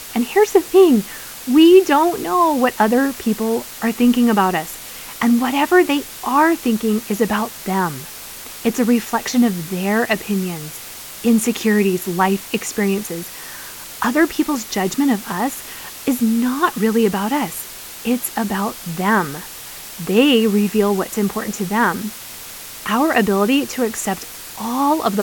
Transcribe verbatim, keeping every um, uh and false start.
And here's the thing, we don't know what other people are thinking about us. And whatever they are thinking is about them. It's a reflection of their opinions, insecurities, life experiences. Other people's judgment of us is not really about us. It's about them. They reveal what's important to them. Our ability to accept all of the